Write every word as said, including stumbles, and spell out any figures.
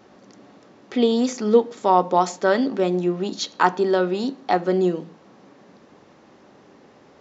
please look for Boston when you reach Artillery Avenue